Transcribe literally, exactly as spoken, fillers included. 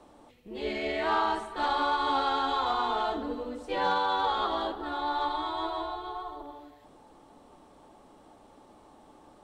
Не останусь одна.